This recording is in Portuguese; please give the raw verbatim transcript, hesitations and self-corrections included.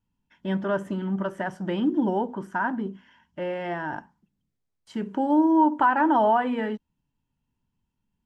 Entrou assim num processo bem louco, sabe? É, tipo paranoia.